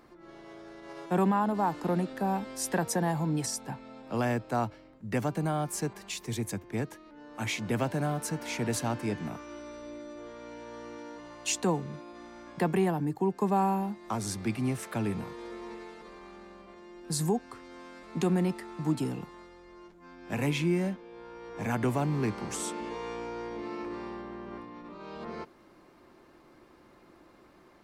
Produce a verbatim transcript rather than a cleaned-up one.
Románová kronika Ztraceného města. Léta devatenáct set čtyřicet pět až devatenáct set šedesát jedna. Čtou Gabriela Mikulková a Zbigněv Kalina. Zvuk Dominik Budil. Režie Radovan Lipus.